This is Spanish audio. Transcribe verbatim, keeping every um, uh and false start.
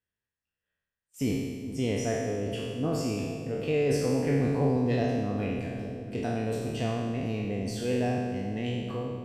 Sí, sí, exacto, de hecho. No, sí, creo que es como que muy común de Latinoamérica, porque también lo he escuchado en, en Venezuela, en México.